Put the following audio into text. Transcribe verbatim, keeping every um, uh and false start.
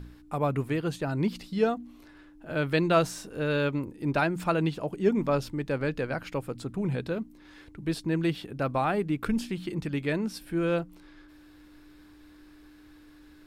Aber du wärst ja nicht hier, äh, wenn das äh, in deinem Falle nicht auch irgendwas mit der Welt der Werkstoffe zu tun hätte. Du bist nämlich dabei, die künstliche Intelligenz für